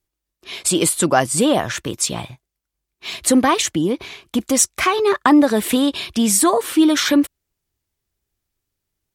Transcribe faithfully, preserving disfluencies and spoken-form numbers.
Sie ist sogar sehr speziell. Zum Beispiel gibt es keine andere Fee, die so viele Schimpf